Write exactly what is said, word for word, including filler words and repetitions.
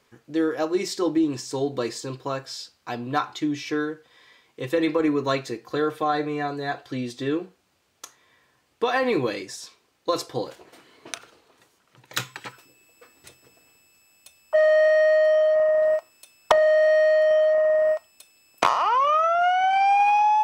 they're at least still being sold by Simplex. I'm not too sure. If anybody would like to clarify me on that, please do. But anyways, let's pull it.